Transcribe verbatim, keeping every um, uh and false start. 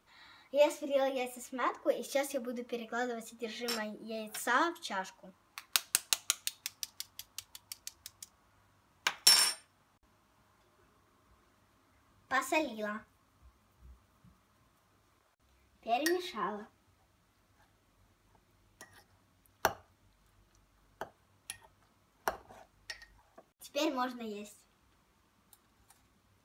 Я сварила яйца смятку, и сейчас я буду перекладывать содержимое яйца в чашку. Посолила. Перемешала. Теперь можно есть.